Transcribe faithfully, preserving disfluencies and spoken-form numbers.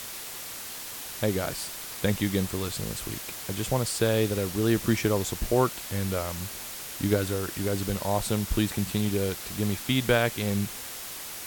Hey guys, thank you again for listening this week. I just want to say that I really appreciate all the support, and um, you guys are you guys have been awesome. Please continue to, to give me feedback and